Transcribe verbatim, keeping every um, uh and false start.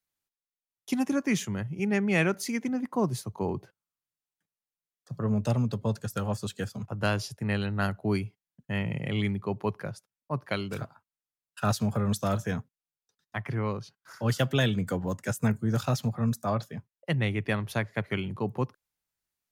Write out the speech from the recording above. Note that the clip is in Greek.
και να τη ρωτήσουμε. Είναι μια ερώτηση γιατί είναι δικό της το code. Θα προμοτάρουμε το podcast, εγώ αυτό σκέφτομαι. Φαντάζεσαι την Έλενα να ακούει ε, ελληνικό podcast. Ό,τι καλύτερο. Χάσιμο χρόνο στα όρθια. Ακριβώς. Όχι απλά ελληνικό podcast, να ακούει το χάσιμο χρόνο στα όρθια. Ε, ναι, γιατί αν ψάξει κάποιο ελληνικό podcast